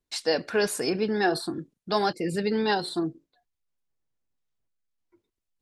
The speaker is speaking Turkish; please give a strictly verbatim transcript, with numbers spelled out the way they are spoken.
İşte pırasayı bilmiyorsun, domatesi bilmiyorsun.